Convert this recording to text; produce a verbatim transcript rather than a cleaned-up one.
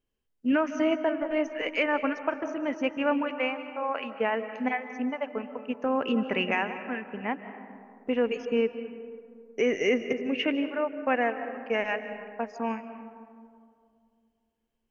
No sé, tal vez eh, en algunas partes se me decía que iba muy lento y ya al final sí me dejó un poquito intrigada con el final, pero dije, es, es, es mucho libro para lo que al final pasó.